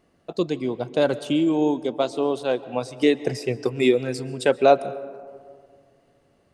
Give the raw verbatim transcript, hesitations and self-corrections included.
Tú te equivocaste de archivo, ¿qué pasó? O sea, ¿cómo así que trescientos millones? Eso es mucha plata.